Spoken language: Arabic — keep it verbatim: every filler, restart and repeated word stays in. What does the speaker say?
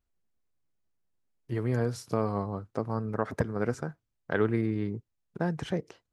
يوميها يا اسطى طبعا رحت المدرسة، قالوا لي لا انت شايل.